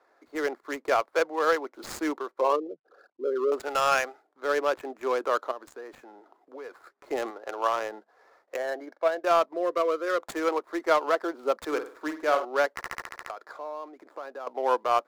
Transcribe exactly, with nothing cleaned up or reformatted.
here in Freak Out February, which was super fun. Mary Rose and I very much enjoyed our conversation with Kim and Ryan. And you can find out more about what they're up to and what Freak Out Records is up to at freak out rec dot com. You can find out more about